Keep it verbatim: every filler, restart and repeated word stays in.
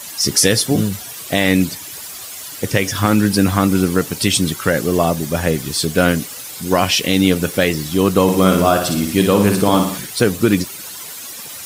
successful. Mm. And it takes hundreds and hundreds of repetitions to create reliable behavior. So don't rush any of the phases. Your dog won't lie to you. If your dog has gone, so good example.